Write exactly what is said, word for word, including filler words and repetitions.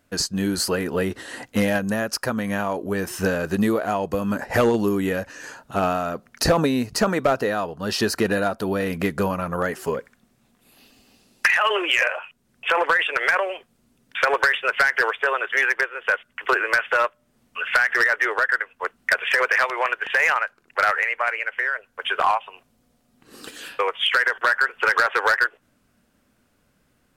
this news lately, and that's coming out with uh, the new album, Hallelujah. Uh, tell me, tell me about the album. Let's just get it out the way and get going on the right foot. Hallelujah. Celebration of metal. Celebration of the fact that we're still in this music business that's completely messed up. The fact that we got to do a record and got to say what the hell we wanted to say on it without anybody interfering, which is awesome. So it's a straight up record. It's an aggressive record.